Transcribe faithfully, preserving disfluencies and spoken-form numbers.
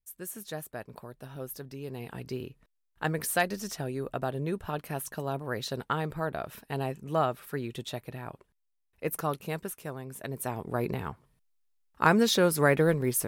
This is Jess Betancourt, the host of D N A I D. I'm excited to tell you about a new podcast collaboration I'm part of, and I'd love for you to check it out. It's called Campus Killings, and it's out right now. I'm the show's writer and researcher.